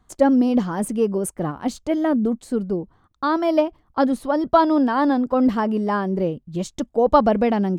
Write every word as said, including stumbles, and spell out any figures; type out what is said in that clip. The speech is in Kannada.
ಕಸ್ಟಮ್-ಮೇಡ್ ಹಾಸಿಗೆಗೋಸ್ಕರ ಅಷ್ಟೆಲ್ಲ ದುಡ್ಡ್ ಸುರ್ದು ಆಮೇಲೆ ಅದು ಸ್ವಲ್ಪನೂ ನಾನ್ ಅನ್ಕೊಂಡ್ ಹಾಗಿಲ್ಲ ಅಂದ್ರೆ ಎಷ್ಟ್ ಕೋಪ ಬರ್ಬೇಡ ನಂಗೆ.